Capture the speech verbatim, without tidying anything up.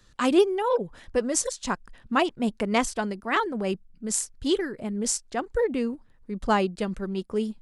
I didn't know, but Missus Chuck might make a nest on the ground the way Miss Peter and Miss Jumper do," replied Jumper meekly.